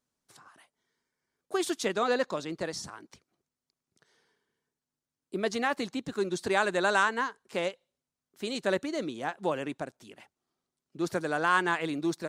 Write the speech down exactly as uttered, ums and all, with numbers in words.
fare. Qui succedono delle cose interessanti. Immaginate il tipico industriale della lana che, finita l'epidemia, vuole ripartire. L'industria della lana è l'industria